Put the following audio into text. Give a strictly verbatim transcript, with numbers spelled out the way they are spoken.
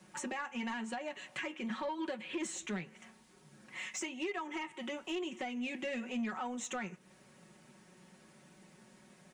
about in Isaiah, taking hold of His strength. See, you don't have to do anything you do in your own strength.